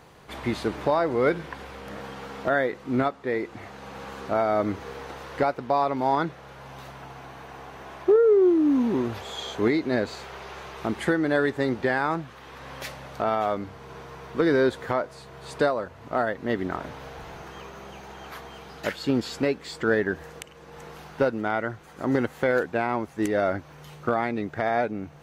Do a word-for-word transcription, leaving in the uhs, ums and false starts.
Piece of plywood. Alright, an update. Um, got the bottom on. Woo! Sweetness. I'm trimming everything down. Um, look at those cuts. Stellar. Alright, maybe not. I've seen snakes straighter. Doesn't matter. I'm going to ferret down with the uh, grinding pad and